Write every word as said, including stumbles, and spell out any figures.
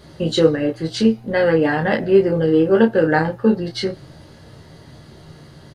In geometrici, Narayana diede una regola per l'arco di circonferenza.